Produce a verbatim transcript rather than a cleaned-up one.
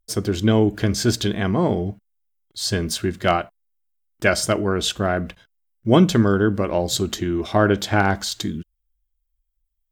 So there's no consistent M O, since we've got deaths that were ascribed, one, to murder, but also to heart attacks, to